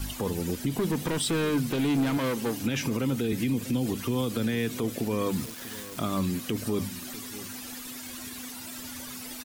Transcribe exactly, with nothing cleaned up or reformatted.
Първо. От никой въпрос е дали няма в днешно време да е един от многото, да не е толкова, а, толкова